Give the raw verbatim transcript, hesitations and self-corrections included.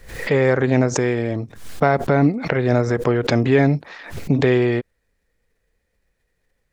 eh, rellenas de papa, rellenas de pollo también, de